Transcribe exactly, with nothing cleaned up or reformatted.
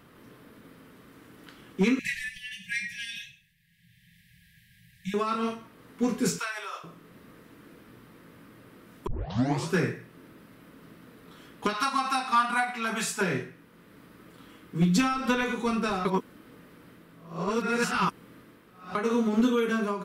ఇంటి నిర్మాణ ప్రయత్నాలు ఈ వారం పూర్తి స్థాయిలో వస్తాయి. కొత్త కొత్త కాంట్రాక్ట్ లభిస్తాయి. విద్యార్థులకు కొంత అడుగు ముందుకు వేయడానికి